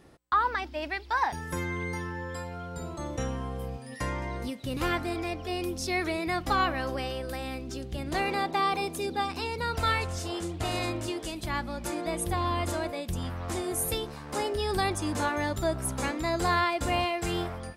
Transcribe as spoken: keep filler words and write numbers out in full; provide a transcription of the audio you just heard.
all my favorite books. You can have an adventure in a faraway land. You can learn about a tuba in a marching band. You can travel to the stars or the deep blue sea when you learn to borrow books from the library.